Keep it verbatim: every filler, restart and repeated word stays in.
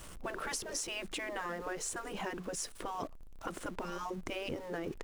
When Christmas Eve drew nigh, my silly head was full of the ball day and night.